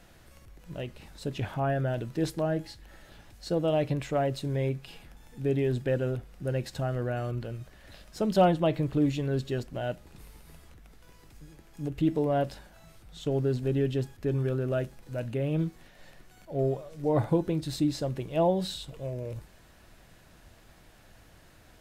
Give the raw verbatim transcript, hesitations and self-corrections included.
like such a high amount of dislikes, so that I can try to make videos better the next time around. And sometimes my conclusion is just that the people that saw this video just didn't really like that game, or were hoping to see something else, or